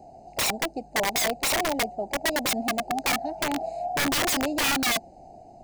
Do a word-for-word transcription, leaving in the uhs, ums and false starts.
chọn các dịch vụ ngoại trú hay là phụ cái thuế gia đình thì nó cũng cần khó khăn, nên đó là lý do mà